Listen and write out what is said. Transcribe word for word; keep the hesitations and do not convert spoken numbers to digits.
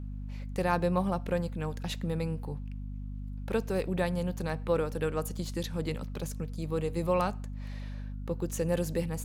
která by mohla proniknout až k miminku. Proto je údajně nutné porod do dvacet čtyři hodin od prasknutí vody vyvolat, pokud se nerozběhne